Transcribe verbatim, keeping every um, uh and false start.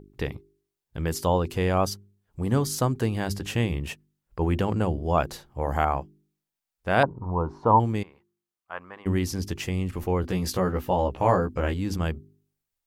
Amidst all the chaos, we know something has to change, but we don't know what or how. That was so me. I had many reasons to change before things started to fall apart, but I used my